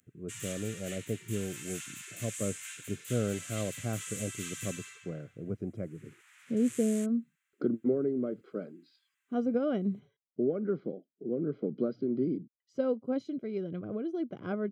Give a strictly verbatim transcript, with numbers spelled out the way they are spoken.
with Sammy, and I think he will help us discern how a pastor enters the public square with integrity. Hey, Sam. Good morning, my friends. How's it going? Wonderful. Wonderful. Blessed indeed. So, question for you then. What is like the average